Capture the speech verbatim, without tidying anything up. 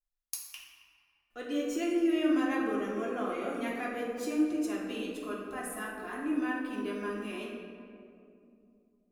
Odiechieng yueyo marabora moloyo nyaka bed chieng' tich abich kod Pasaka, nimar kinde mang'eny